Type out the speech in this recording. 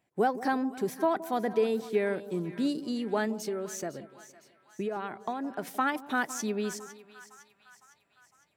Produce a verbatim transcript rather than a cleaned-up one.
Welcome to Thought for the Day here in B E one oh seven. We are on a five-part series